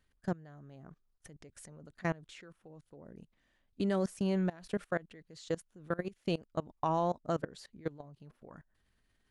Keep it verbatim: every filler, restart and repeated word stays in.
"Come now, ma'am," said Dixon with a kind of cheerful authority. "You know, seeing Master Frederick is just the very thing of all others you're longing for."